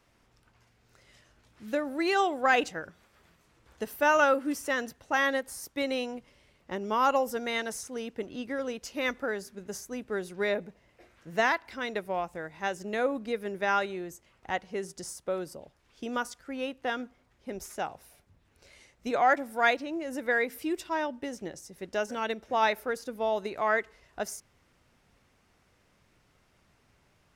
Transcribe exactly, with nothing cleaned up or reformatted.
The real writer, the fellow who sends planets spinning and models a man asleep and eagerly tampers with the sleeper's rib, that kind of author has no given values at his disposal. He must create them himself. The art of writing is a very futile business if it does not imply, first of all, the art of